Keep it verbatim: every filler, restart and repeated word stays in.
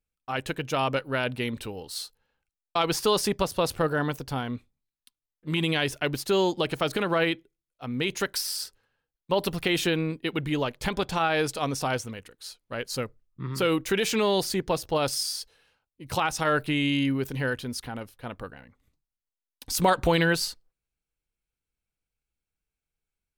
I took a job at Rad Game Tools. I was still a C plus plus programmer at the time, meaning I, I would still, like, if I was going to write a matrix multiplication, it would be, like, templatized on the size of the matrix, right? So, mm-hmm. so traditional C plus plus class hierarchy with inheritance kind of kind of programming. Smart pointers.